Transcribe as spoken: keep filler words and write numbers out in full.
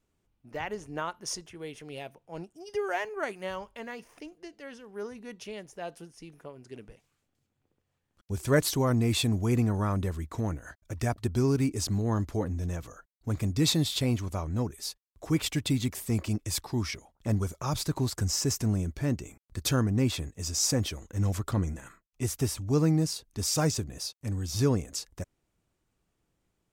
That is not the situation we have on either end right now, and I think that there's a really good chance that's what Steve Cohen's going to be. With threats to our nation waiting around every corner, adaptability is more important than ever. When conditions change without notice, quick strategic thinking is crucial, and with obstacles consistently impending, determination is essential in overcoming them. It's this willingness, decisiveness, and resilience that